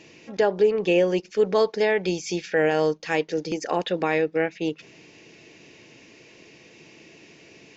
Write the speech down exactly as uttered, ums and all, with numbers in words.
Dublin Gaelic football player Dessie Farrell titled his autobiography